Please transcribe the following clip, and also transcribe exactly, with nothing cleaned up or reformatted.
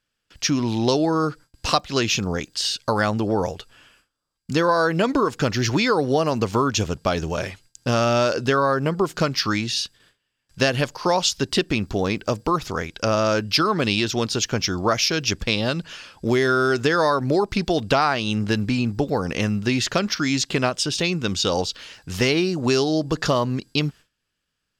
to lower population rates around the world. There are a number of countries. We are one on the verge of it, by the way. Uh, there are a number of countries that have crossed the tipping point of birth rate. Uh, Germany is one such country, Russia, Japan, where there are more people dying than being born, and these countries cannot sustain themselves. They will become imp-